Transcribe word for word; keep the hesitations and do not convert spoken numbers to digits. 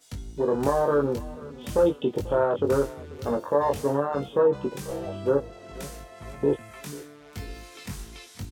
with a modern safety capacitor and a cross-the-line safety capacitor. This